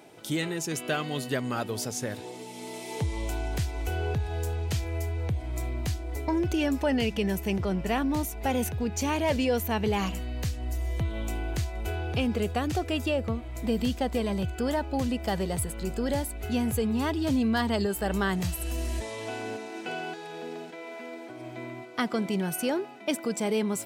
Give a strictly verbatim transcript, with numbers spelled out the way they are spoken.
¿Quiénes estamos llamados a ser? Un tiempo en el que nos encontramos para escuchar a Dios hablar. Entre tanto que llego, dedícate a la lectura pública de las Escrituras y a enseñar y animar a los hermanos. A continuación, escucharemos